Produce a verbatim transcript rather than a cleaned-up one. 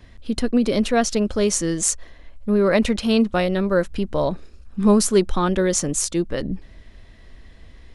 He took me to interesting places, and we were entertained by a number of people, mostly ponderous and stupid.